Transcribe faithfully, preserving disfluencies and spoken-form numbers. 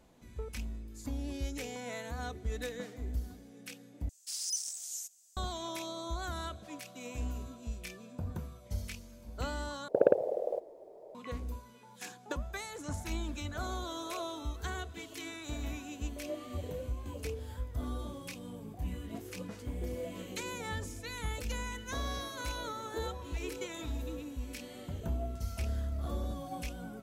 See yeah, happy day. Oh, happy day. Oh, day. The birds are singing. Oh, happy day. Oh, beautiful day. They are singing. Oh, happy day.